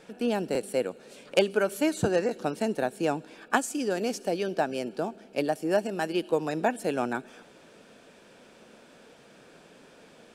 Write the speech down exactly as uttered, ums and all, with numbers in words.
partían de cero. El proceso de desconcentración ha sido en este ayuntamiento, en la ciudad de Madrid como en Barcelona,